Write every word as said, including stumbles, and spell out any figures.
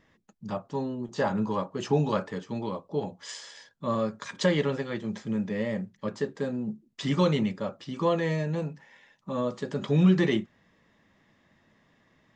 나쁘지 않은 것 같고요. 좋은 것 같아요. 좋은 것 같고, 어, 갑자기 이런 생각이 좀 드는데, 어쨌든, 비건이니까, 비건에는, 어, 어쨌든 동물들의